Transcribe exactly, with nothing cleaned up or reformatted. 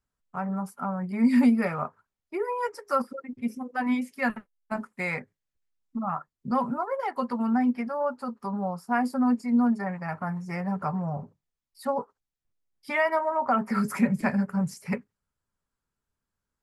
あります。あの、牛乳以外は。牛乳はちょっと正直そんなに好きじゃなくて、まあ、の、飲めないこともないけど、ちょっともう最初のうちに飲んじゃうみたいな感じで、なんかもう、しょ、嫌いなものから手をつけるみたいな感じで。